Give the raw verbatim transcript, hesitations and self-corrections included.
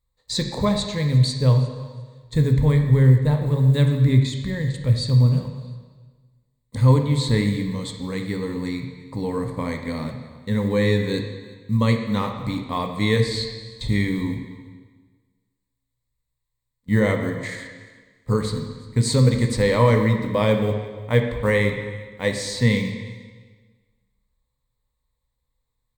sequestering himself to the point where that will never be experienced by someone else. How would you say you most regularly glorify God in a way that might not be obvious to your average person? Because somebody could say, oh, I read the Bible, I pray, I sing.